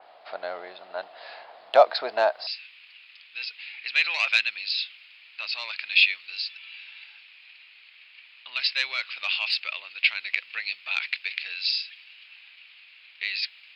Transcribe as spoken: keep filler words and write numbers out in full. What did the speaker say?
for no reason. Then ducks with nets. There's, he's made a lot of enemies. That's all I can assume. There's, unless they work for the hospital and they're trying to get bring him back because he's